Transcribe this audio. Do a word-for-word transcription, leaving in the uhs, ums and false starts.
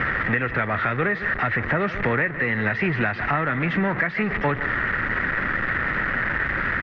de los trabajadores afectados por ERTE en las islas. Ahora mismo casi